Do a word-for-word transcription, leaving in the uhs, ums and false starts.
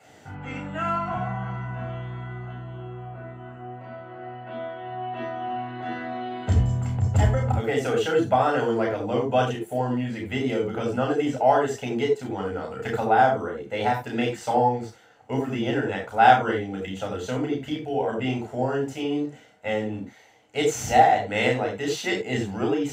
Okay, so it shows Bono in like a low-budget foreign music video because none of these artists can get to one another to collaborate. They have to make songs over the internet, collaborating with each other. So many people are being quarantined, and it's sad, man. Like, this shit is really